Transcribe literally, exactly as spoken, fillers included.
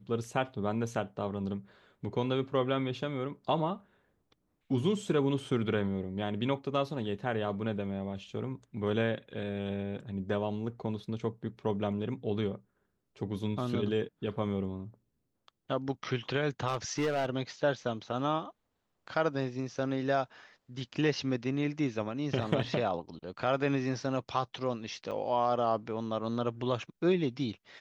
çocukları sert mi? Ben de sert davranırım. Bu konuda bir problem yaşamıyorum ama uzun süre bunu sürdüremiyorum. Yani bir noktadan sonra yeter ya bu ne demeye başlıyorum. Böyle e, hani devamlılık konusunda çok büyük problemlerim oluyor. Çok uzun Anladım. süreli yapamıyorum onu. Ya bu kültürel tavsiye vermek istersem sana, Karadeniz insanıyla dikleşme denildiği zaman insanlar şey algılıyor. Karadeniz insanı patron, işte o ağır abi, onlar onlara bulaşma. Öyle değil.